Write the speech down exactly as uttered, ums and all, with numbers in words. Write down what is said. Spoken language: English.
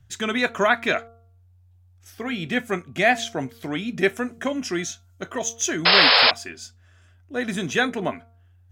It's going to be a cracker. Three different guests from three different countries across two weight classes. Ladies and gentlemen,